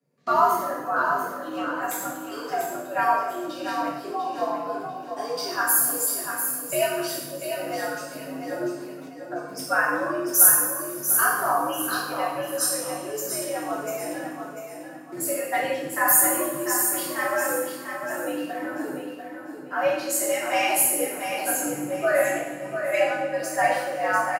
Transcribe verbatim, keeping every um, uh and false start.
Orientação cultural antirracista, temos os barulhos, atualmente ele é professor de História Moderna, Secretaria de Educação e também. Além disso, ele é mestre da Contemporânea pela Universidade Federal